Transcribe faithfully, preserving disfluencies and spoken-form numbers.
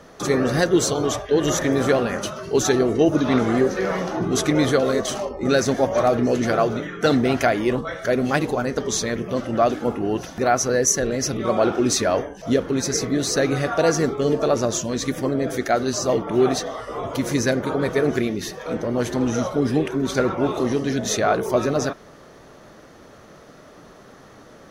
Tivemos redução nos todos os crimes violentos, ou seja, o roubo diminuiu, os crimes violentos e lesão corporal de modo geral também caíram, caíram mais de quarenta por cento, tanto um lado quanto o outro, graças à excelência do trabalho policial, e a Polícia Civil segue representando pelas ações que foram identificados esses autores que fizeram, que cometeram crimes. Então nós estamos em conjunto com o Ministério Público, conjunto do Judiciário, fazendo as